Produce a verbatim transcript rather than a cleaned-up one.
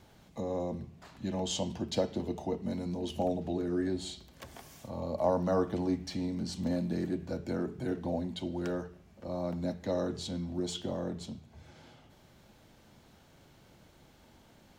um, you know, some protective equipment in those vulnerable areas. Uh, our American League team is mandated that they're they're going to wear uh, neck guards and wrist guards. And